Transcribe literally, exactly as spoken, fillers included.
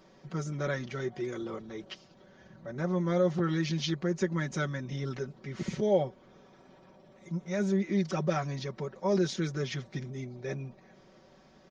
the person that I enjoy being alone. Like, whenever I'm out of a relationship, I take my time and heal it before. As we but all the stress that you've been in, then